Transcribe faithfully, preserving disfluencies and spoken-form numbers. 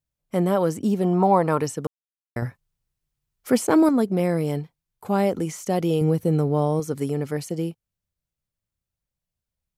and that was even more noticeable here. For someone like Marion, quietly studying within the walls of the university,